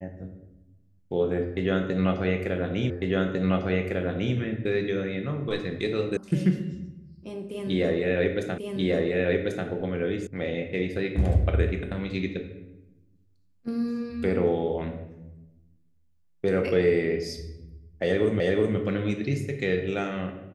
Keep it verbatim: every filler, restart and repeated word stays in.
Eso. Pues es que yo antes no sabía que era el anime, que yo antes no sabía que era el anime, entonces yo dije, no, pues empiezo donde... Ok, Y a entiendo, día de hoy, pues, tam- y a entiendo. día de hoy, pues tampoco me lo he visto. Me he visto ahí como un par de citas muy chiquitas, Mm, pero, pero eh, pues hay algo, hay algo que me pone muy triste, que es la,